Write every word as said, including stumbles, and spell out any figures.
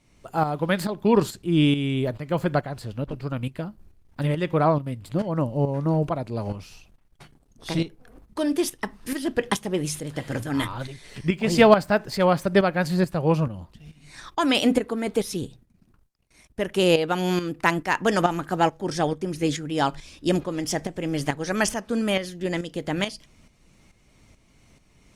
uh, comença el curs i entenc que heu fet vacances, no? Tots una mica. A nivell de coral almenys, no? O no? O no heu parat l'agost? Sí. Contesta. Estava distreta, perdona. Ah, dic, dic que si heu, estat, si heu estat de vacances aquest agost o no. Home, entre cometes sí. Perquè vam tancar, bueno, vam acabar el curs a últims de juliol i hem començat a primers d'agost. Hem estat un mes i una miqueta més.